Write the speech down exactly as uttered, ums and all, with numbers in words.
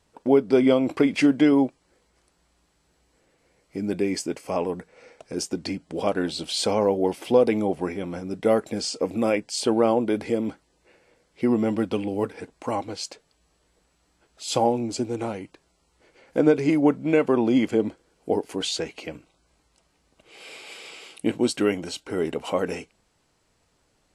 would the young preacher do? In the days that followed, as the deep waters of sorrow were flooding over him and the darkness of night surrounded him, he remembered the Lord had promised songs in the night, and that he would never leave him or forsake him. It was during this period of heartache